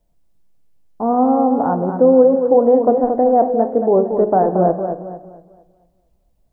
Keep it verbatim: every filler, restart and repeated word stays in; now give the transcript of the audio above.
আম, আমি তো ওই ফোনের কথাটাই আপনাকে বলতে পারবো এখন।